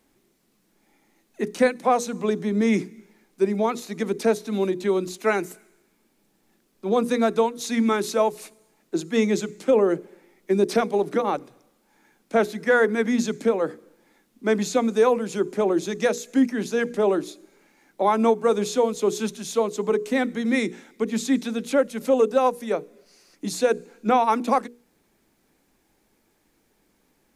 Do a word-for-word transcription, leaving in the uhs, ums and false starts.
It can't possibly be me that he wants to give a testimony to in strength. The one thing I don't see myself as being is a pillar in the temple of God. Pastor Gary, maybe he's a pillar. Maybe some of the elders are pillars. The guest speakers, they're pillars. Oh, I know brother so-and-so, sister so-and-so, but it can't be me. But you see, to the church of Philadelphia, he said, no, I'm talking